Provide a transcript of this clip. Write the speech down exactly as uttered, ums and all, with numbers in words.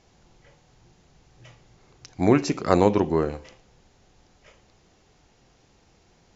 мультик оно другое